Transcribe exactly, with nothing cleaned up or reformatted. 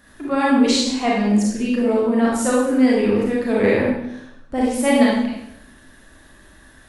Byrne wished to heaven this pretty girl were not so familiar with her career, but he said nothing.